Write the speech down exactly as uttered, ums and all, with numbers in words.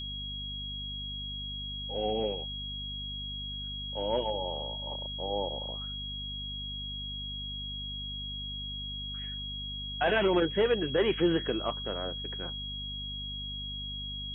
آه. آه، آه. أنا الرومانسية بالنسبة لي physical أكتر على فكرة.